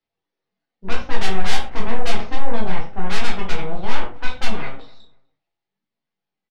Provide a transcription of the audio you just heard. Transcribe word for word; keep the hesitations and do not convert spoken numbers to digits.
Va estar enamorat com un garçom de llast programa de televisió fa cent anys.